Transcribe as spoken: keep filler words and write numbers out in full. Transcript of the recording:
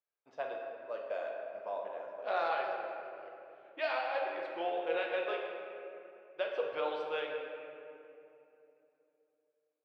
intended like that, involving athletes. Ah, I see what you're doing there. Yeah, I I think it's cool, and I and, like, that's a Bills thing.